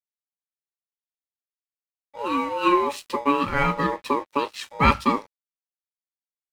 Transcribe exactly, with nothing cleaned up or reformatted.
You used to be able to pitch better.